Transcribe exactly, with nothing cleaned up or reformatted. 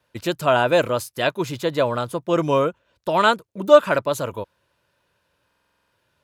गोंयच्या थळाव्या रस्त्याकुशीच्या जेवणाचो परमळ तोंडांत उदक हाडपासारको.